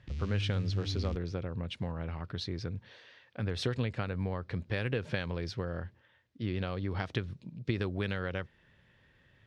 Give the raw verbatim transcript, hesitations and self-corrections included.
permissions versus others that are much more adhocracies. And, and there's certainly kind of more competitive families where, you know, you have to be the winner at every